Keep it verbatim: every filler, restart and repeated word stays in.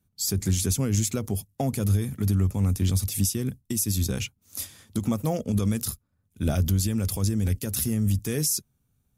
Cette législation est juste là pour encadrer le développement de l'intelligence artificielle et ses usages. Donc maintenant, on doit mettre la deuxième, la troisième et la quatrième vitesse